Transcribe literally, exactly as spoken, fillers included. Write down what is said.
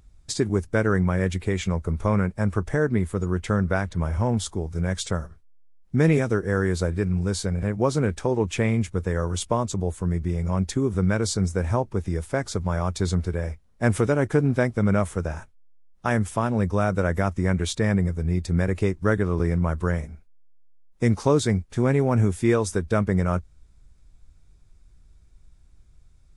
assisted with bettering my educational component and prepared me for the return back to my home school the next term. Many other areas I didn't listen, and it wasn't a total change, but they are responsible for me being on two of the medicines that help with the effects of my autism today, and for that I couldn't thank them enough for that. I am finally glad that I got the understanding of the need to medicate regularly in my brain. In closing, to anyone who feels that dumping an